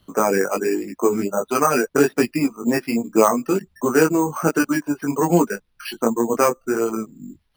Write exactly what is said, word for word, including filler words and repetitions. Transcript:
ale economiei naționale, respectiv nefiind granturi, guvernul a trebuit să se împrumute și s-a împrumutat